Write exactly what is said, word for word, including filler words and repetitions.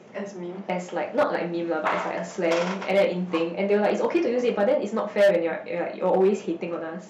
As meme? As like, not like meme lah, but it's like a slang and then in thing. And they were like, it's okay to use it, but then it's not fair when you're, you're, you're always hating on us.